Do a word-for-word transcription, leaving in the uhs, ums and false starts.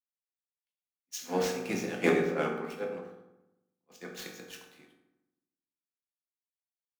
E se você quiser realizar o projeto, você precisa discutir.